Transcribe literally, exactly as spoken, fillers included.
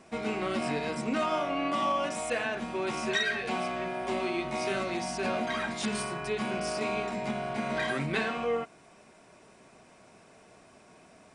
Noises, no more sad voices before you tell yourself it's just a different scene. Remember